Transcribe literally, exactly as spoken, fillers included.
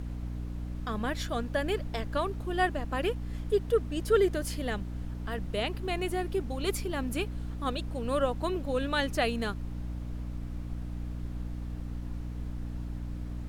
আমার সন্তানের অ্যাকাউন্ট খোলার ব্যাপারে একটু বিচলিত ছিলাম আর ব্যাঙ্ক ম্যানেজারকে বলেছিলাম যে আমি কোনওরকম গোলমাল চাই না।